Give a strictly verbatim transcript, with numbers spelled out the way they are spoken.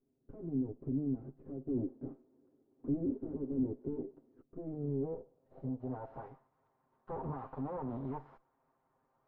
神の国が近づいた。悔い改めて福音を信じなさい。と、まあ、このようにイエス